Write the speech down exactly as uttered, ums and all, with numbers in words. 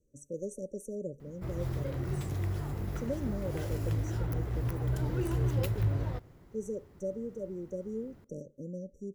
For this episode of Long Life Moments. To learn more about Open Stream Life Computer University's working on, visit w w w dot m l p